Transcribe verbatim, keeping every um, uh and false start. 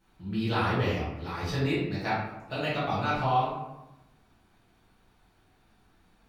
มีหลายแบบหลายชนิดนะครับแล้วในกระเป๋าหน้าท้อง